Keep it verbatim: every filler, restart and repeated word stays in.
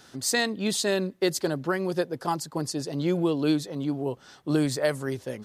Sin, you sin, it's going to bring with it the consequences, and you will lose, and you will lose everything.